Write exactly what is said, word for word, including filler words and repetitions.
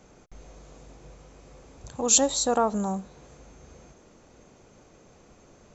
уже все равно